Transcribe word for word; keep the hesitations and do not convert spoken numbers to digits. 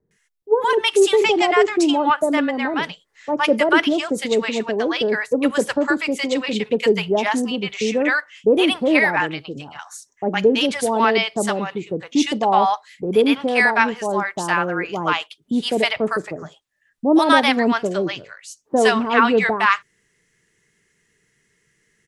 What, what makes you think another team wants them and their money? Like, like the Buddy Hield situation with the Lakers, it was the perfect situation because they just needed a shooter. They didn't care about anything else. Like, they just wanted someone who could shoot the ball. They didn't care about his large salary. Like, he fit it perfectly. Well, not everyone's the Lakers. So now you're back